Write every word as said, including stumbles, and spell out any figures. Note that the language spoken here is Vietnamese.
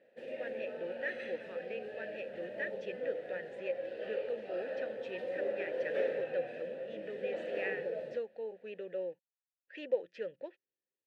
Quan hệ đối tác của họ lên quan hệ đối tác chiến lược toàn diện được công bố trong chuyến thăm Nhà Trắng của Tổng thống Indonesia Joko Widodo. Khi Bộ trưởng Quốc